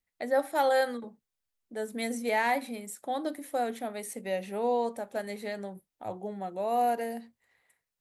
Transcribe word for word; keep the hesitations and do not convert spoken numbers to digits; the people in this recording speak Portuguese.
Mas eu falando das minhas viagens, quando que foi a última vez que você viajou? Tá planejando alguma agora?